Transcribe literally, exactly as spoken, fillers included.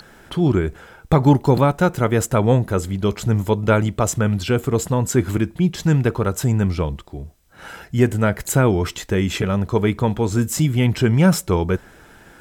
Tury. Pagórkowata, trawiasta łąka z widocznym w oddali pasmem drzew rosnących w rytmicznym, dekoracyjnym rządku. Jednak całość tej sielankowej kompozycji wieńczy miasto obecne.